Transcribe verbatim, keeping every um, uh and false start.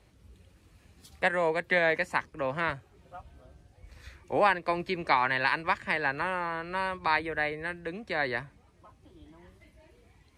Cá rô, cá trê, cá sặc đồ ha. Ủa anh, con chim cò này là anh bắt hay là nó nó bay vô đây nó đứng chơi vậy?